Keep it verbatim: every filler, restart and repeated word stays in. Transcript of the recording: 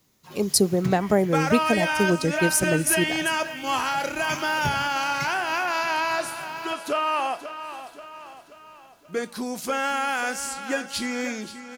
into remembering and reconnecting with your gifts and Zainab Muharram